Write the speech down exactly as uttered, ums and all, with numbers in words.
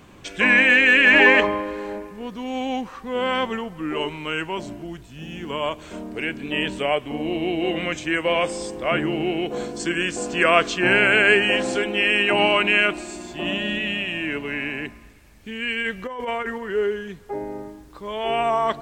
Ты в душе влюбленной возбудила, пред ней задумчиво стою, свести очей с нее нет силы, и говорю ей, как